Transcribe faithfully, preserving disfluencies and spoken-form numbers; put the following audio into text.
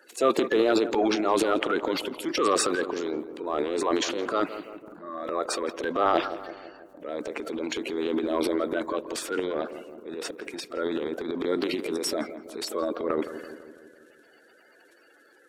chcel tie peniaze použiť naozaj na tú rekonštrukciu, čo v zásade akože nie je zlá myšlienka, relaxovať treba. Práve takéto domčeky vedia byť naozaj mať nejakú atmosféru a vedia sa pekne spraviť a je tak dobrý oddych, keď sa cestoval na to urobiť.